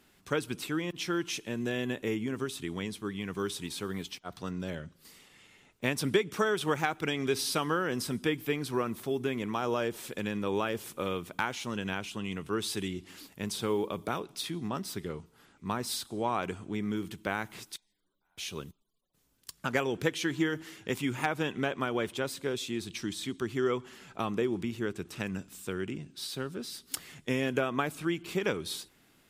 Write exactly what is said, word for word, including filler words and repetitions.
Presbyterian church, and then a university, Waynesburg University, serving as chaplain there. And some big prayers were happening this summer, and some big things were unfolding in my life and in the life of Ashland and Ashland University. And so about two months ago, my squad, we moved back to Ashland. I've got a little picture here. If you haven't met my wife, Jessica, she is a true superhero. Um, they will be here at the ten thirty service. And uh, my three kiddos.